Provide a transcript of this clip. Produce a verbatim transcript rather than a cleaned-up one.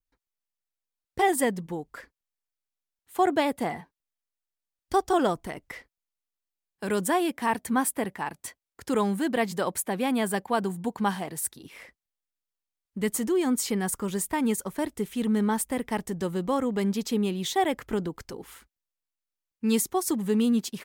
P Z Book. Forbete. Totolotek. Rodzaje kart Mastercard, którą wybrać do obstawiania zakładów bukmacherskich. Decydując się na skorzystanie z oferty firmy Mastercard do wyboru, będziecie mieli szereg produktów. Nie sposób wymienić ich